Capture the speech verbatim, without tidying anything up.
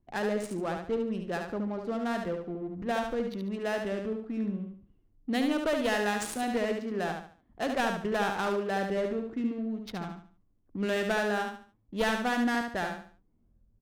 ale si wòate ŋui, gake mɔzɔla ɖe ko wòbla eƒe dziwui la ɖe eɖokui nu. Nenye be ya la sẽ ɖe edzi la, egabla awu la ɖe eɖokui nu wu tsã. Mlɔeba la, ya va na ta.